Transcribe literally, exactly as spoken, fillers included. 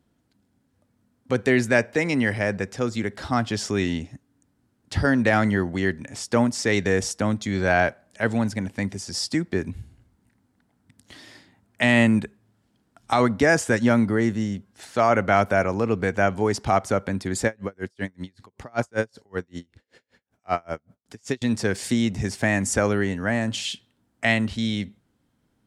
But there's that thing in your head that tells you to consciously turn down your weirdness. Don't say this. Don't do that. Everyone's going to think this is stupid. And I would guess that Yung Gravy thought about that a little bit. That voice pops up into his head, whether it's during the musical process or the uh, decision to feed his fans celery and ranch. And he